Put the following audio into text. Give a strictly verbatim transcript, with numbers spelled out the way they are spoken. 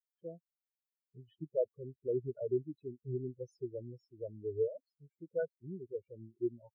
ja, ein Stück weit kommt vielleicht mit Identity und Payment was zusammen, was zusammengehört, ein Stück weit, hm, ist ja schon eben auch